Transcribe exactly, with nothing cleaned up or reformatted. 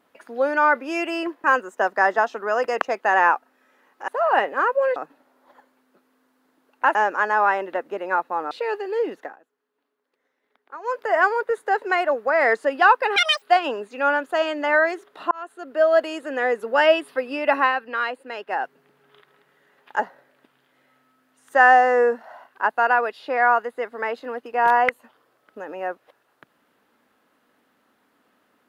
Lunar Beauty, kinds of stuff, guys. Y'all should really go check that out. I thought, and I wanted to, I, um, I know I ended up getting off on a share the news, guys. I want the, I want this stuff made aware, so y'all can have things, you know what I'm saying? There is possibilities and there is ways for you to have nice makeup. Uh, so, I thought I would share all this information with you guys. Let me go.